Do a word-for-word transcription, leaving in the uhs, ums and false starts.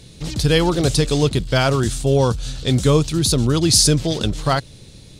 Today we're going to take a look at battery four and go through some really simple and practical